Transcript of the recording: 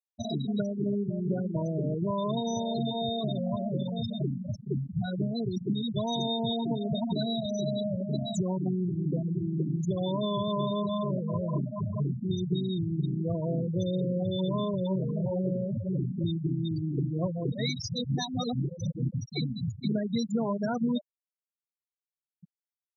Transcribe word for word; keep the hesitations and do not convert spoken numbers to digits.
مگه جا نبود